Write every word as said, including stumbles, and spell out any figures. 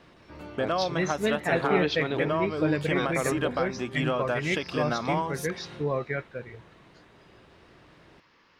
به نام حضرت حق، به نام او که مسیر بندگی را در شکل نماز